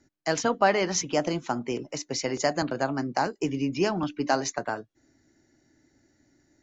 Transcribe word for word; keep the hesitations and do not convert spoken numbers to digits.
El seu pare era psiquiatre infantil, especialitzat en retard mental i dirigia un hospital estatal.